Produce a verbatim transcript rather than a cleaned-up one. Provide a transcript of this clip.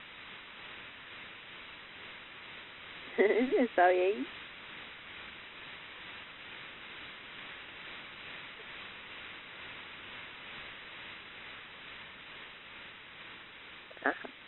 Está bien. Ajá.